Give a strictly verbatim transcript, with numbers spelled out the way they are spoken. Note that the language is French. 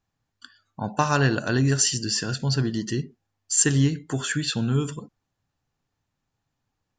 En parallèle à l'exercice de ses responsabilités, Sellier poursuit son œuvre.